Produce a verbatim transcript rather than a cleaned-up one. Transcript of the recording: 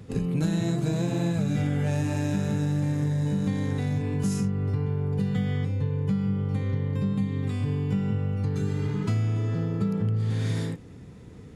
that never ends.